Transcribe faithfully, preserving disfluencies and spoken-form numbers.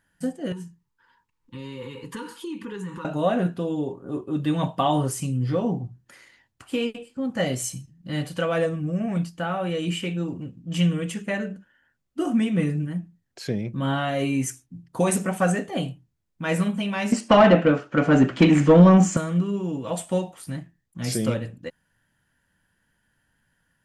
certeza. É, é, tanto que, por exemplo, agora eu tô, eu, eu dei uma pausa assim no jogo, porque o que acontece? É, tô trabalhando muito e tal, e aí chega o- de noite eu quero dormir mesmo, né? Sim. Mas coisa pra fazer tem. Mas não tem mais história pra pra fazer, porque eles vão lançando aos poucos, né? A Sim. história.